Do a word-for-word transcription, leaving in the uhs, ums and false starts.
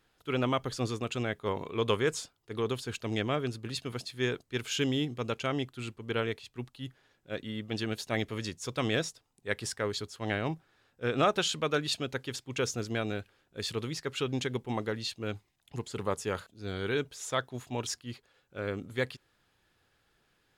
które na mapach są zaznaczone jako lodowiec. Tego lodowca już tam nie ma, więc byliśmy właściwie pierwszymi badaczami, którzy pobierali jakieś próbki i będziemy w stanie powiedzieć, co tam jest, jakie skały się odsłaniają. No a też badaliśmy takie współczesne zmiany środowiska przyrodniczego, pomagaliśmy w obserwacjach ryb, ssaków morskich, w jaki